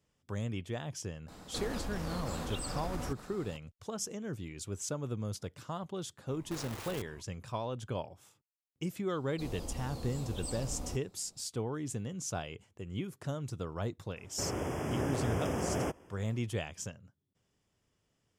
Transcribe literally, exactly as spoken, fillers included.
Brandi Jackson shares her knowledge of college recruiting, plus interviews with some of the most accomplished coaches and players in college golf. If you are ready to tap into the best tips, stories, and insight, then you've come to the right place. Here's your host, Brandi Jackson.